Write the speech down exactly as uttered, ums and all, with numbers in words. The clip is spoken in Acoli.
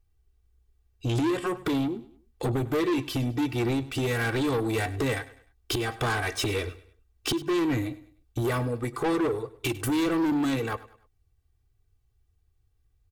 Lietro piny obebedo I kind digri piero aryo wi adek ki apar acel, ki bene yamo bikodo I dwiro me mail